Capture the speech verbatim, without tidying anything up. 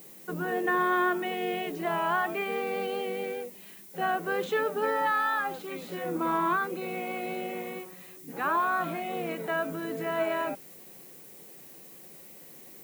सपना में जागे तब शुभ आशीष मांगे, गाहे तब जय